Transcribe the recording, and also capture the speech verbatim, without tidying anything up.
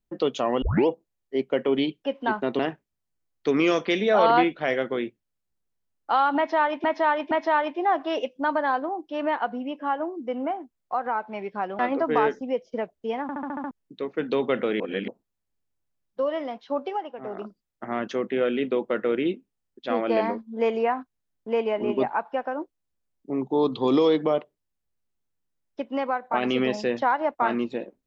तो चावल वो एक कटोरी। कितना? इतना तो है। तुम ही हो अकेली या और आ, भी खाएगा कोई? आ, मैं चाह रही मैं चाह रही मैं चाह रही थी ना कि इतना बना लूं कि मैं अभी भी खा लूं दिन में और रात में भी खा लूं, हाँ नहीं तो तो फिर बासी भी अच्छी लगती है ना। तो फिर दो कटोरी ले लो। दो ले लें, छोटी वाली हाँ। कटोरी? हाँ, छोटी वाली दो कटोरी ठीक चावल है, ले लो। ले लिया। ले लिया ले उनको लिया, अब क्या करूं? उनको धो लो एक बार। कितने बार पानी पानी से में धोऊं, से। चार या पांच? पानी से।